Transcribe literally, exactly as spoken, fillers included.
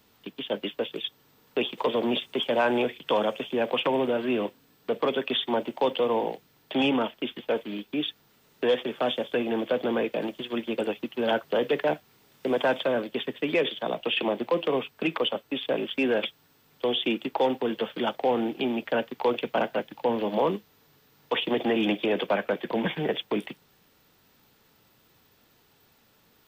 της αντίστασης που έχει οικοδομήσει η Τεχεράνη, όχι τώρα, από το χίλια εννιακόσια ογδόντα δύο, με πρώτο και σημαντικότερο τμήμα αυτής της στρατηγικής. Στη δεύτερη φάση αυτό έγινε μετά την Αμερικανική εισβολική κατοχή του Ιράκ το δύο χιλιάδες έντεκα και μετά τις αραβικές εξεγέρσεις. Αλλά το σημαντικότερο κρίκος αυτής της αλυσίδας των σιητικών πολιτοφυλακών, ημικρατικών και παρακρατικών δομών, όχι με την ελληνική είναι το παρακρατικό, με την έννοια της πολιτικής.